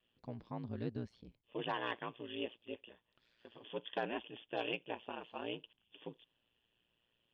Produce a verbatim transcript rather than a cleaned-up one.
comprendre le dossier. Il faut que je la rencontre, il faut que j'y explique. Il faut, faut que tu connaisses l'historique de la cent cinq. Il faut que tu